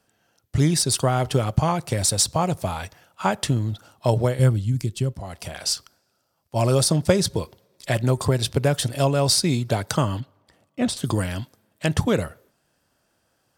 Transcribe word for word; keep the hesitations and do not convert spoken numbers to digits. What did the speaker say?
Please subscribe to our podcast at Spotify, iTunes, or wherever you get your podcasts. Follow us on Facebook at No Credits Production L L C dot com, Instagram, and Twitter.